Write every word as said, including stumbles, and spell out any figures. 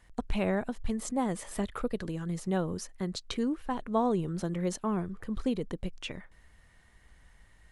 A pair of pince-nez sat crookedly on his nose, and two fat volumes under his arm completed the picture.